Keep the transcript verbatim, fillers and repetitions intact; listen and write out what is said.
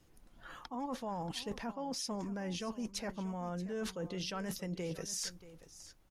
En revanche, les paroles sont majoritairement l'œuvre de Jonathan Davis.